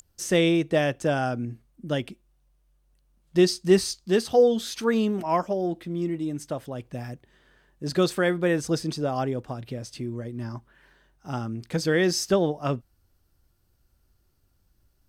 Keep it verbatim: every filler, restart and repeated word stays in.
say that um, like this this this whole stream, our whole community and stuff like that. This goes for everybody that's listening to the audio podcast too right now, because um, there is still a